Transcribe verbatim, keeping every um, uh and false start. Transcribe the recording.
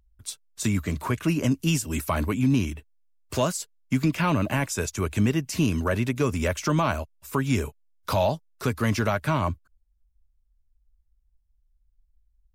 so you can quickly and easily find what you need. Plus, you can count on access to a committed team ready to go the extra mile for you. Call, click Grainger dot com,